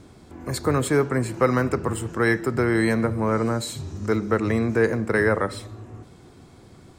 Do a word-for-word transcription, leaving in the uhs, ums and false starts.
Es conocido principalmente por sus proyectos de viviendas modernas del Berlín de entreguerras.